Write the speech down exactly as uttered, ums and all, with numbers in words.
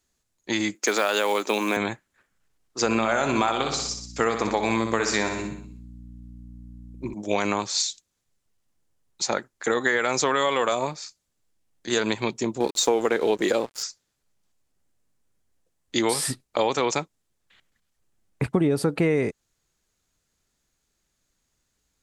y que se haya vuelto un meme. O sea, no eran malos, pero tampoco me parecían buenos. O sea, creo que eran sobrevalorados y al mismo tiempo sobreodiados. ¿Y vos? Sí. ¿A vos te gusta? Es curioso que